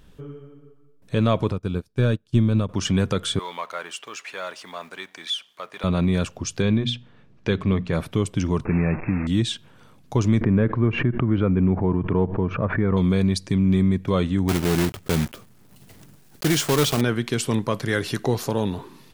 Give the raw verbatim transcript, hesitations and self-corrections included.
Ένα από τα τελευταία κείμενα που συνέταξε ο μακαριστός πια αρχιμανδρίτης πατήρ Ανανίας Κουστένης, τέκνο και αυτός της Γορτινιακής Γης, κοσμεί την έκδοση του βυζαντινού χορού Τρόπος, αφιερωμένη στη μνήμη του Αγίου Γρηγορίου του Πέμπτου. Τρεις φορές ανέβηκε στον πατριαρχικό θρόνο.